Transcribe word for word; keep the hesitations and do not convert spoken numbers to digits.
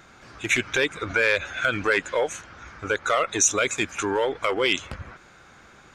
If you take the handbrake off, the car is likely to roll away.